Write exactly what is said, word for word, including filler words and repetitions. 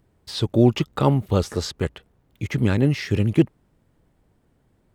School چھ کم فٲصلس پیٹھ ، یہ چھ میانین شُرین کیُتھ۔